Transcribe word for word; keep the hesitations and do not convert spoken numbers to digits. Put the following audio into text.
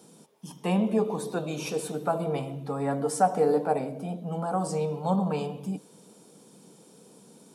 Il tempio custodisce sul pavimento e addossati alle pareti numerosi monumenti